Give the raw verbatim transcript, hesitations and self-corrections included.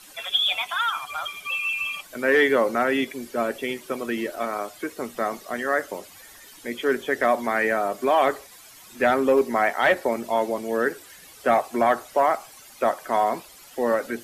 And there you go. Now you can uh, change some of the uh, system sounds on your iPhone. Make sure to check out my uh, blog. Download my iPhone, all one word, dot blogspot dot com for this